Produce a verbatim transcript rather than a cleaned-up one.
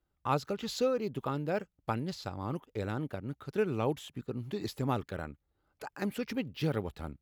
از کل چھ سٲری دکاندار پننس سامانک اعلان کرنہٕ خٲطرٕ لاؤڈ سپیکرن ہنٛد استعمال کران تہٕ امہ سۭتۍ چھ مےٚ جیرٕ وۄتھان۔